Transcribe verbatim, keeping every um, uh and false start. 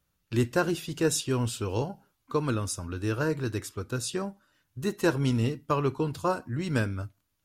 Les tarifications seront, comme l'ensemble des règles d'exploitation, déterminées par le contrat lui-même.